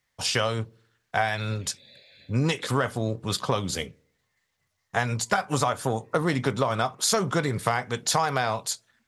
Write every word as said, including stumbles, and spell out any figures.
show, and Nick Revel was closing. And that was, I thought, a really good lineup. So good, in fact, that Time Out